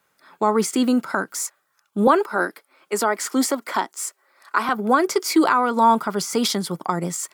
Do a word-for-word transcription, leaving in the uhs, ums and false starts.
while receiving perks. One perk is our exclusive cuts. I have one to two hour long conversations with artists